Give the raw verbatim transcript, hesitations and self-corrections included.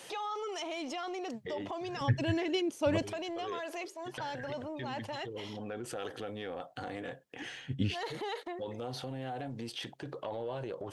O anın heyecanıyla dopamin, adrenalin, serotonin ne varsa hepsini salgıladın zaten. Hormonları salgılanıyor. Aynen. İşte ondan sonra Yaren biz çıktık ama var ya o